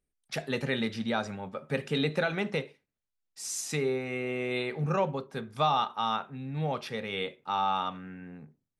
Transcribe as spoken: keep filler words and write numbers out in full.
Cioè, le tre leggi di Asimov, perché letteralmente se un robot va a nuocere a,